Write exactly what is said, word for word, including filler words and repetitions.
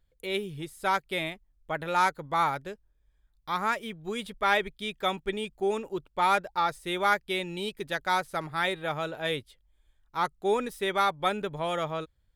एहि हिस्साकेँ पढ़लाक बाद, अहाँ ई बुझि पायब कि कम्पनी कोन उत्पाद आ सेवाकेँ नीक जकाँ सम्हारि रहल अछि आ कोन सेवा बन्द भऽ रहल।